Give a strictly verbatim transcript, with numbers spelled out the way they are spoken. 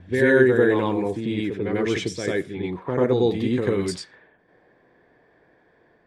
very, very nominal fee for the membership site for the incredible decodes